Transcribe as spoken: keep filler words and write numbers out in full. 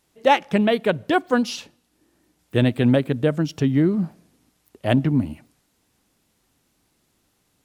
that can make a difference, then it can make a difference to you and to me.